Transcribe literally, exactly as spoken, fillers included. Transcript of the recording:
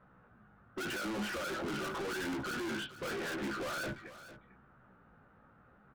The general strike was recorded and produced by Anti-Flag.